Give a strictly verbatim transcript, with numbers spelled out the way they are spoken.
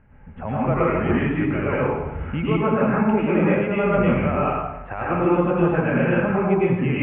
정가를 올려주실까요? 이것은 한국 연예인이라는 작은 곳에서 찾아내는 한국인 팀이